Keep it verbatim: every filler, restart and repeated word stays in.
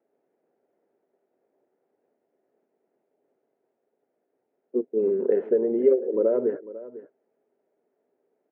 Hı hı. E senin iyi o zaman abi.